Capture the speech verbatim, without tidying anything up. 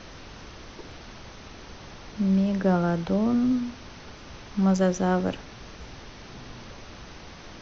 мегалодон мозазавр